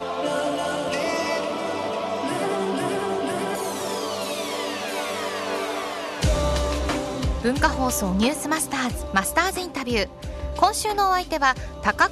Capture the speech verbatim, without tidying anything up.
文化放送ニュースマスターズマスターズインタビュー。今週のお相手は高